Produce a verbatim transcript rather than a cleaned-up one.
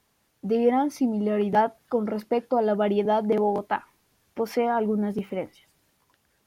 De gran similaridad con respecto a la variedad de Bogotá, posee algunas diferencias.